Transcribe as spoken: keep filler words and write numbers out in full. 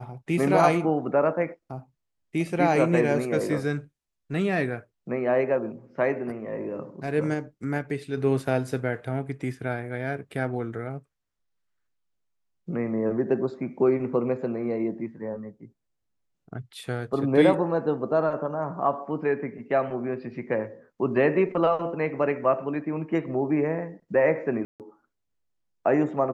हाँ, नहीं, मैं तीसरा आई। आपको बता रहा था एक हाँ, तीसरा आ ही तीसरा नहीं रहा शायद है नहीं उसका आएगा। सीजन। नहीं आएगा। नहीं आएगा भी नहीं, शायद नहीं आएगा अरे उसका। मैं मैं पिछले दो साल से बैठा हूँ कि तीसरा आएगा यार, क्या बोल रहे हो आप। नहीं नहीं, अभी तक उसकी कोई इन्फॉर्मेशन नहीं आई है तीसरे आने की। अच्छा पर अच्छा, तो मेरा ये। को मैं तो बता रहा था ना, आप पूछ रहे थे कि क्या मूवियों से सीखा है। वो जयदीप पलावत ने एक बार एक बात बोली थी, उनकी एक मूवी है द एक्स, आयुष्मान